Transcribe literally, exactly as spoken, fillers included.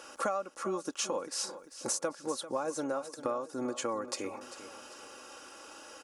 crowd approved the choice, and Stumpy was wise enough to bow to the majority.